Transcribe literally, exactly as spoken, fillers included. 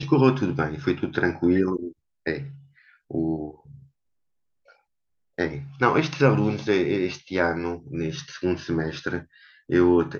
correu tudo bem, foi tudo tranquilo. É, o, é. Não, estes alunos, eh, este ano, neste segundo semestre, eu